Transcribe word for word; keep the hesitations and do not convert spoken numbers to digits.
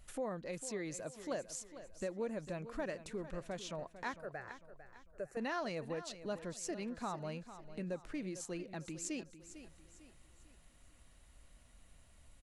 formed a series of flips that would have done credit to a professional acrobat, the finale of which left her sitting calmly in the previously empty seat.